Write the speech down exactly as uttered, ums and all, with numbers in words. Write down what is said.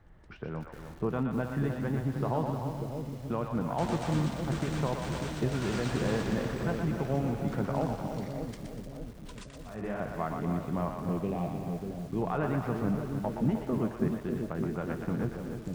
So, dann natürlich, wenn ich nicht zu Hause Leute mit dem Auto zum Paketshop, ist es eventuell eine Expresslieferung, die könnte auch, weil der Wagen eben nicht immer nur geladen ist. So, allerdings, was man oft nicht berücksichtigt bei dieser Rechnung ist,